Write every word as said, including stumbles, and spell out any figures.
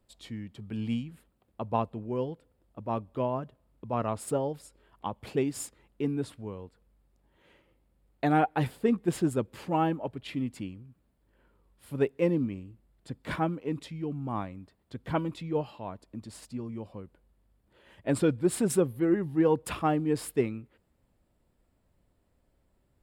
to, to believe about the world, about God, about ourselves, our place in this world. And I, I think this is a prime opportunity for the enemy to come into your mind, to come into your heart, and to steal your hope. And so this is a very real, timeless thing